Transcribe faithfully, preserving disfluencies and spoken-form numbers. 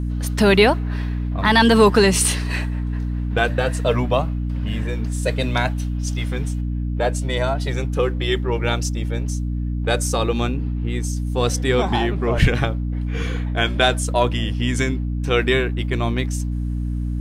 third year, um, and I'm the vocalist. That That's Aruba. He's in second math, Stephens. That's Neha. She's in third B A program, Stephens. That's Solomon. He's first year B A program. And that's Augie. He's in third year economics.